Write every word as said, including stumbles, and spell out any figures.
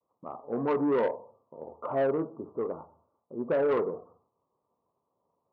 まあ、重りを変えるって人がいたようです。